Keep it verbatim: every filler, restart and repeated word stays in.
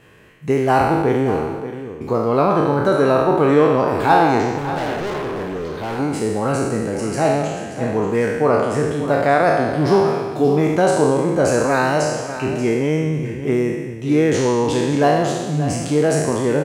de largo periodo. Y cuando hablamos de cometas de largo periodo, no, el Halley es un cometa de corto periodo. El Halley se demora setenta y seis años en volver por aquí cerquita cada rato. Incluso cometas con órbitas cerradas que tienen eh, diez o doce mil años ni siquiera se consideran